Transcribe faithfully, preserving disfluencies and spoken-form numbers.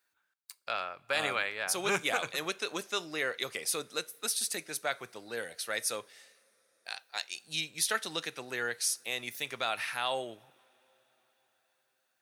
Uh, but anyway, um, yeah. So with, yeah, and with the with the lyric, okay. So let's let's just take this back with the lyrics, right? So uh, you you start to look at the lyrics and you think about how